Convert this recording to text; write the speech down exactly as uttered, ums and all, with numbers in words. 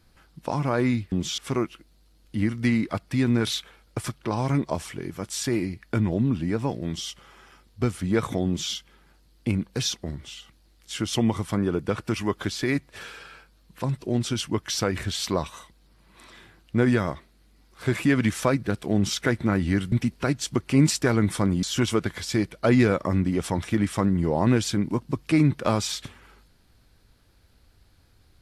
waar hy ons vir hierdie Atheners 'n verklaring aflê wat sê, in hom lewe ons, beweeg ons en is ons. So sommige van julle digters ook gesê het, want ons is ook sy geslag. Nou ja, gegee die feit dat ons kyk na hierdie identiteitsbekendstelling van hier, soos wat ek gesê het, eie aan die evangelie van Johannes en ook bekend as